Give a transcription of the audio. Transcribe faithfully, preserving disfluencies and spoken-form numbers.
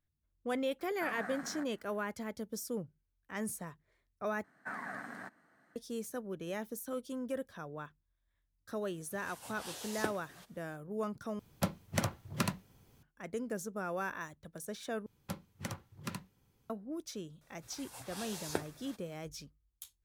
Wanne kalar abinci ne ƙawata ta fi so? Amsa: ƙawata wake saboda ya fi sauƙin girkawa, kawai za a kwaɓa fulawa da ruwan kanwa a dinga zubawa a tafasasshen ruwa a huce a ci da mai da magi da yaji.